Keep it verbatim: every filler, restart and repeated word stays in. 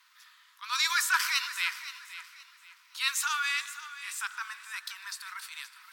Cuando digo esa gente, ¿quién sabe exactamente de quién me estoy refiriendo?